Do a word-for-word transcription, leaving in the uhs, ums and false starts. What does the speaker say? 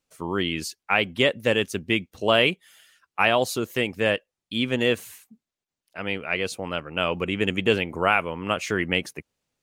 referees. I get that it's a big play. I also think that even if, I mean, I guess we'll never know, but even if he doesn't grab him, I'm not sure he makes the